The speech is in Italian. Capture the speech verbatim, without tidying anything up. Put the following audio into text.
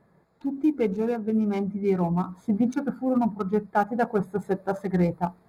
Tutti i peggiori avvenimenti di Roma si dice che furono progettati da questa setta segreta.